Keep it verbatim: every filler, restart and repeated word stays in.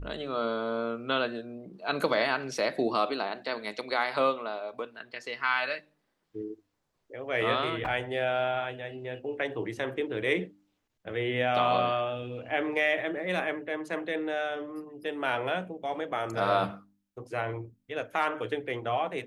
đó, nhưng mà nên là anh có vẻ anh sẽ phù hợp với lại Anh Trai Vượt Ngàn Chông Gai hơn là bên Anh Trai Say Hi đấy. Ừ. Nếu vậy đó. thì anh, anh anh cũng tranh thủ đi xem phim thử đi. Tại vì uh, em nghe em ấy là em em xem trên uh, trên mạng á, cũng có mấy bạn uh, à. thuộc dạng nghĩa là fan của chương trình đó thì